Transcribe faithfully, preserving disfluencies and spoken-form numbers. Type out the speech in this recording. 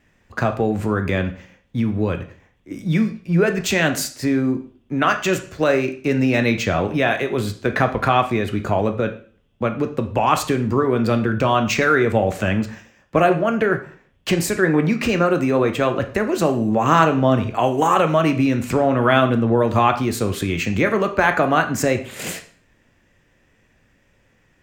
Cup over again, you would. You you had the chance to not just play in the N H L. Yeah, it was the cup of coffee, as we call it, but but with the Boston Bruins under Don Cherry, of all things. But I wonder, considering when you came out of the O H L, like there was a lot of money, a lot of money being thrown around in the World Hockey Association. Do you ever look back on that and say,